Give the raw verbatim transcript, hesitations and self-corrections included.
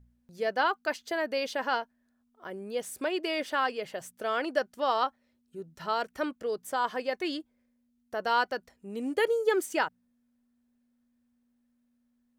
यदा कश्चन देशः अन्यस्मै देशाय शस्त्राणि दत्त्वा युद्धार्थं प्रोत्साहयति तदा तत् निन्दनीयं स्यात्।